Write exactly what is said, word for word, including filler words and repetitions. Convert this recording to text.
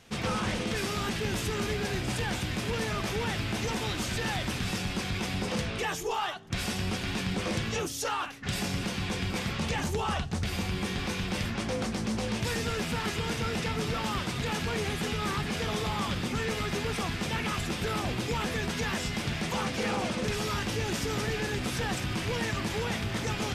Guess what? You suck! Guess what? Pretty really fast, really really got me wrong. Everybody hates me, I have to get along. Pretty really the whistle, I got to do. What is this? Fuck you! People like you shouldn't even exist. Will you ever quit?